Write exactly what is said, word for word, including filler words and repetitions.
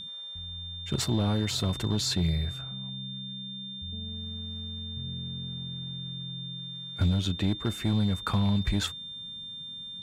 Just allow yourself to receive. And there's a deeper feeling of calm, peaceful